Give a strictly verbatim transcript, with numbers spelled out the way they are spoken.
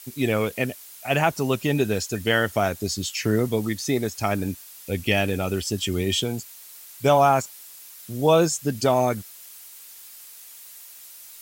you know, and I'd have to look into this to verify if this is true, but we've seen this time and again in other situations. They'll ask, was the dog